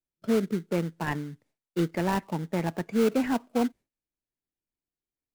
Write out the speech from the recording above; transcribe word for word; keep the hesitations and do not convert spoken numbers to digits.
เพิ่นถูกแบ่งปันเอกราชของแต่ละประเทศได้รับความ